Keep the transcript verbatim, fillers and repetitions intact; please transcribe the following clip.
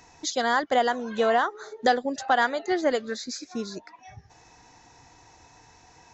General per a la millora d'alguns paràmetres de l'exercici físic.